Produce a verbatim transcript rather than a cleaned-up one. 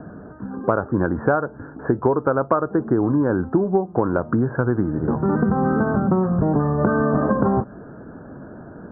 Para finalizar, se corta la parte que unía el tubo con la pieza de vidrio.